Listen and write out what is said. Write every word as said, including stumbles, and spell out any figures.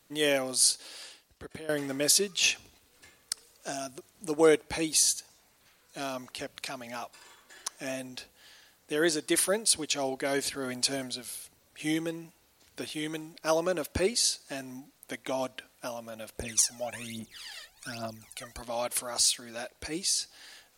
Yeah, I was preparing the message. Uh, the, the word peace um, kept coming up. And there is a difference, which I'll go through in terms of human, the human element of peace and the God element of peace and what he um, can provide for us through that peace.